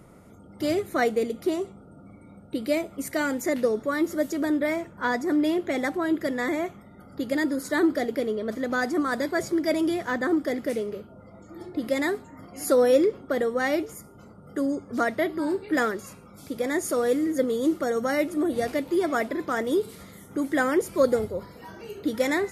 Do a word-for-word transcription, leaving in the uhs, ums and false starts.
के फायदे लिखें। ठीक है, इसका आंसर दो पॉइंट्स बच्चे बन रहा है। आज हमने पहला पॉइंट करना है, ठीक है ना, दूसरा हम कल करेंगे। मतलब आज हम आधा क्वेश्चन करेंगे, आधा हम कल करेंगे, ठीक है ना। Soil provides to water to plants, ठीक है ना। सोइल जमीन, प्रोवाइड्स मुहैया करती है, वाटर पानी, टू प्लांट्स पौधों को, ठीक है ना।